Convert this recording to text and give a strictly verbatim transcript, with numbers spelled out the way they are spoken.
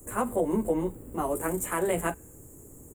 ครับผมผมเหมาทั้งชั้นเลยครับ